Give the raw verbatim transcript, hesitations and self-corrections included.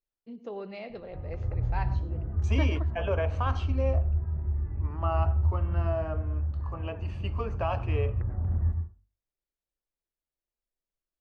Mentone dovrebbe essere facile. Sì, allora è facile, ma con, ehm, con la difficoltà che